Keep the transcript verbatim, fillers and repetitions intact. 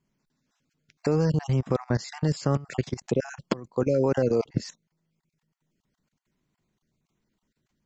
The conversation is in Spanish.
Todas las informaciones son registradas por colaboradores.